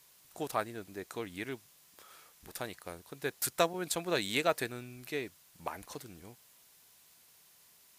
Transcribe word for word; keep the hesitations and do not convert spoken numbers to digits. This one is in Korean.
듣고 다니는데 그걸 이해를 못하니까. 근데 듣다 보면 전부 다 이해가 되는 게 많거든요.